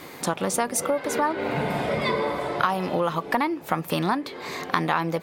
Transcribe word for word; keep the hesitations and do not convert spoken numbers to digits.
Toddler Circus Group as well. I'm Ulla Hokkanen from Finland, and I'm the